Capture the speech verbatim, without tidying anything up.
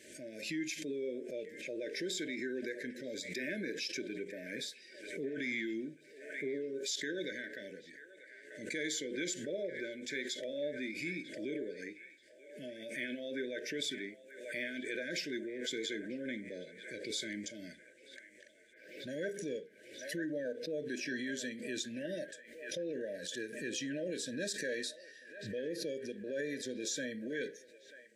uh, huge flow of electricity here that can cause damage to the device or to you or scare the heck out of you. Okay, so this bulb then takes all the heat, literally, uh, and all the electricity, and it actually works as a warning bulb at the same time. Now, if the three-wire plug that you're using is not polarized, as you notice in this case, both of the blades are the same width.